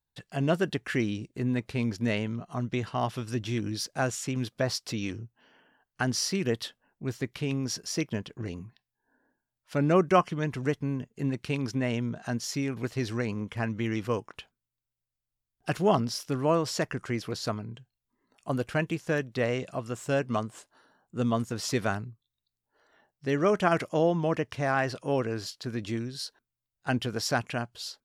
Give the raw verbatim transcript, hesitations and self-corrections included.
another decree in the king's name on behalf of the Jews as seems best to you, and seal it with the king's signet ring. For no document written in the king's name and sealed with his ring can be revoked." At once the royal secretaries were summoned, on the twenty-third day of the third month, the month of Sivan. They wrote out all Mordecai's orders to the Jews, and to the satraps,